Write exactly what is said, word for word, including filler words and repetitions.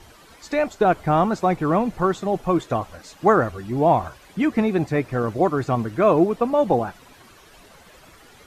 Stamps dot com is like your own personal post office, wherever you are. You can even take care of orders on the go with the mobile app.